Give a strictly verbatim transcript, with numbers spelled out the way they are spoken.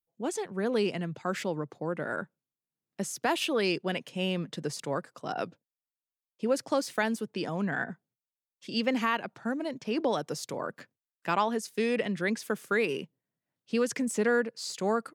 wasn't really an impartial reporter, especially when it came to the Stork Club. He was close friends with the owner. He even had a permanent table at the Stork, got all his food and drinks for free. He was considered Stork